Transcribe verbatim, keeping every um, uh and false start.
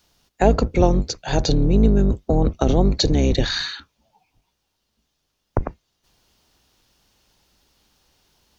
Elke plant hat in minimum oan romte nedich.